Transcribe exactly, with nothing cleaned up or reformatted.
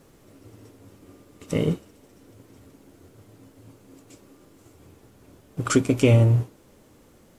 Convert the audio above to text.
Okay. We click again.